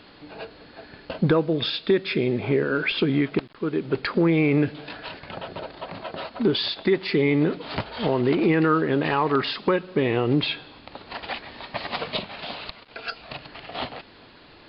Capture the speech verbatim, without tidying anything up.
double stitching here, so you can put it between the stitching on the inner and outer sweatbands.